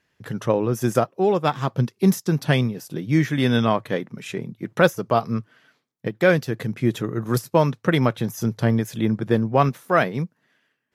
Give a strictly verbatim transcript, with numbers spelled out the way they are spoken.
controllers is that all of that happened instantaneously, usually in an arcade machine. You'd press the button, it'd go into a computer, it would respond pretty much instantaneously, and within one frame,